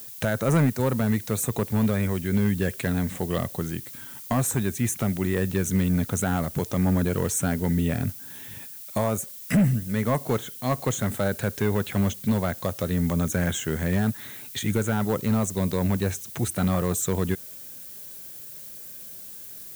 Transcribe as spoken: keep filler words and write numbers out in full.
Tehát az, amit Orbán Viktor szokott mondani, hogy ő nőügyekkel nem foglalkozik, az, hogy az isztambuli egyezménynek az állapota ma Magyarországon milyen, az még akkor, akkor sem felthető, hogyha most Novák Katalin van az első helyen, és igazából én azt gondolom, hogy ez pusztán arról szól, hogy